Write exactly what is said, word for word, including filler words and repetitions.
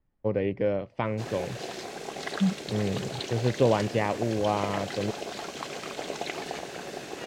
的一个放松，嗯，就是做完家务啊，整